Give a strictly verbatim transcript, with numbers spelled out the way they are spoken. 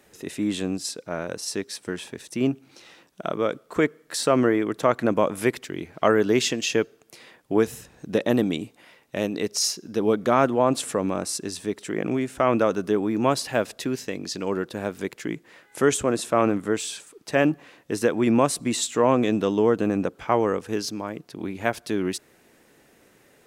Ephesians uh, six, verse fifteen. Uh, but quick summary, we're talking about victory, our relationship with the enemy. And it's that what God wants from us is victory. And we found out that there, we must have two things in order to have victory. First one is found in verse ten, is that we must be strong in the Lord and in the power of His might. We have to receive